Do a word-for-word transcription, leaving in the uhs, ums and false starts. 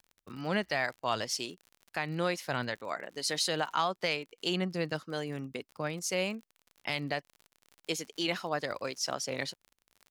monetaire policy kan nooit veranderd worden. Dus er zullen altijd eenentwintig miljoen bitcoins zijn. En dat is het enige wat er ooit zal zijn. Er